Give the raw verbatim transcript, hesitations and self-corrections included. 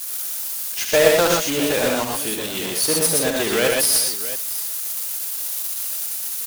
Später spielte er noch für die Cincinnati Reds